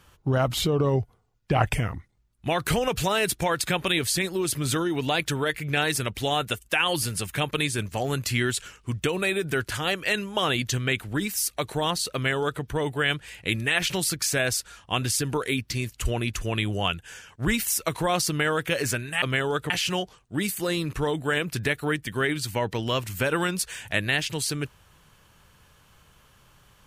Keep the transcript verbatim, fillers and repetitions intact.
rapsodo dot com. Marcone Appliance Parts Company of Saint Louis, Missouri would like to recognize and applaud the thousands of companies and volunteers who donated their time and money to make Wreaths Across America program a national success on December eighteenth, twenty twenty-one. Wreaths Across America is a na- America national wreath-laying program to decorate the graves of our beloved veterans at National Cemetery.